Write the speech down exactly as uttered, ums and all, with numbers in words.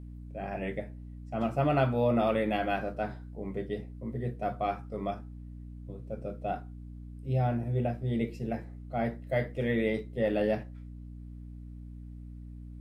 tähän. Eli samana vuonna oli nämä tota, kumpikin, kumpikin tapahtuma. Mutta tota, ihan hyvillä fiiliksillä kaikki, kaikki oli liikkeellä. Ja